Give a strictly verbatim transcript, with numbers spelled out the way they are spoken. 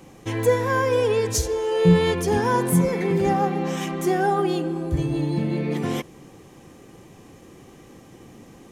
的一切的滋养都因你